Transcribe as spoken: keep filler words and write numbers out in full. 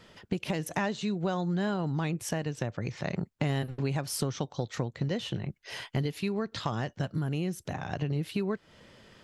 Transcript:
Because as you well know, mindset is everything. And we have social cultural conditioning. And if you were taught that money is bad, and if you were